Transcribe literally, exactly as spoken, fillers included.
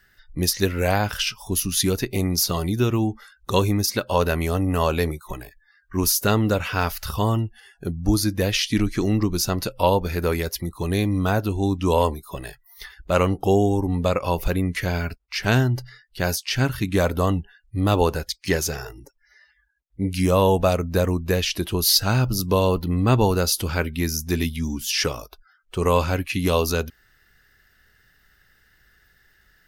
مثل رخش خصوصیات انسانی داره و گاهی مثل آدمیان ناله میکنه. رستم در هفت خان بز دشتی رو که اون رو به سمت آب هدایت میکنه مدح و دعا میکنه. بران قرم بر آفرین کرد چند، که از چرخ گردان مبادت گزند. گیا بر در و دشت تو سبز باد، مباد از تو هرگز دل یوز شاد. تو را هر کی یازد